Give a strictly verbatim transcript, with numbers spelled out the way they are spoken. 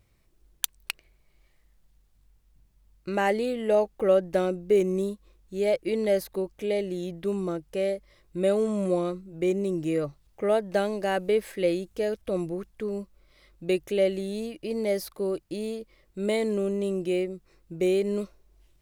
Mali leur cloth d'un béni yé UNESCO clé iduma ke méumouan béninguéo. Cloth d'un ga bé flé ke tombutu bé clé UNESCO i ménu ningué bénu.